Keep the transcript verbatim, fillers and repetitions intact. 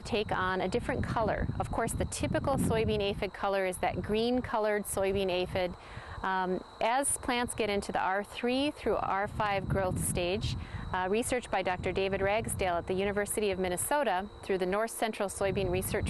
take on a different color. Of course, the typical soybean aphid color is that green colored soybean aphid. Um, as plants get into the R three through R five growth stage, uh, research by Doctor David Ragsdale at the University of Minnesota through the North Central Soybean Research